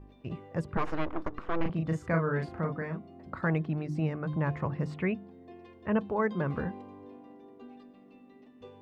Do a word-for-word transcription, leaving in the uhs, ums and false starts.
as president of the Carnegie Discoverers Program at Carnegie Museum of Natural History, and a board member